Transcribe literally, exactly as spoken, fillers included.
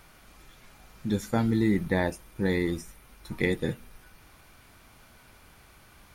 The family that prays together.